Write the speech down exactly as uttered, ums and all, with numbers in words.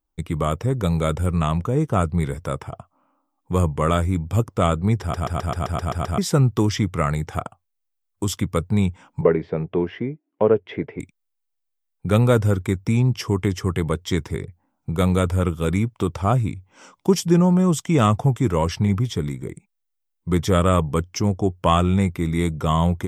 की बात है, गंगाधर नाम का एक आदमी रहता था। वह बड़ा ही भक्त आदमी था, था, था, था, था, था, था, संतोषी प्राणी था। उसकी पत्नी बड़ी संतोषी और अच्छी थी। गंगाधर के तीन छोटे छोटे बच्चे थे। गंगाधर गरीब तो था ही, कुछ दिनों में उसकी आंखों की रोशनी भी चली गई। बेचारा बच्चों को पालने के लिए गांव के